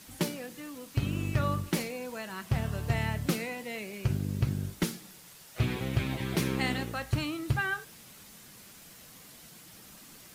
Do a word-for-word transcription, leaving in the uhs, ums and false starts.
Say I do will be okay when I have a bad headache. And if I change my